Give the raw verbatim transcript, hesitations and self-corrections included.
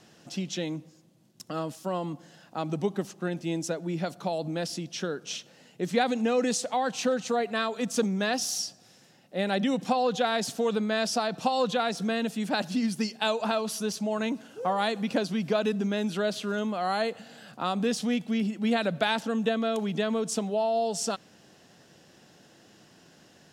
teaching uh, from um, the book of Corinthians that we have called Messy Church. If you haven't noticed, our church right now, it's a mess. And I do apologize for the mess. I apologize, men, if you've had to use the outhouse this morning, all right, because we gutted the men's restroom, all right. Um, this week, we, we had a bathroom demo. We demoed some walls.